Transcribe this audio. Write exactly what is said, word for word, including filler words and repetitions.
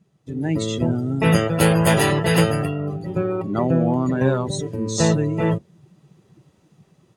imagination no one else can see.